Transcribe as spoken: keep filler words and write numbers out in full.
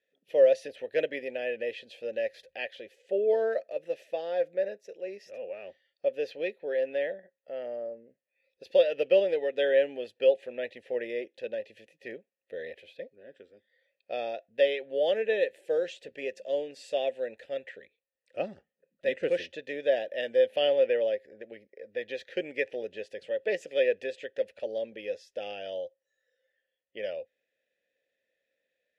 for us, since we're going to be the United Nations for the next, actually, four of the five minutes at least. Oh, wow. Of this week. We're in there. Um, this play, the building that we're there in was built from nineteen forty-eight to nineteen fifty-two. Very interesting. Very interesting. Uh, they wanted it at first to be its own sovereign country. Oh, They pushed to do that, and then finally they were like, we, they just couldn't get the logistics right. Basically a District of Columbia style, you know,